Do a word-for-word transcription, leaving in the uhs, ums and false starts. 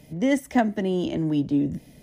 this company and we do